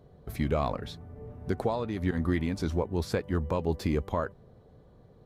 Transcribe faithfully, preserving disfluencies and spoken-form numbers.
a few dollars. The quality of your ingredients is what will set your bubble tea apart